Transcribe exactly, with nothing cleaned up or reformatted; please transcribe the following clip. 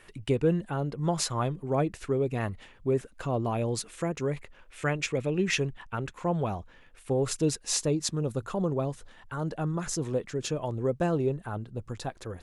Gibbon and Mosheim right through again, with Carlyle's Frederick, French Revolution and Cromwell, Forster's Statesmen of the Commonwealth, and a massive literature on the rebellion and the Protectorate.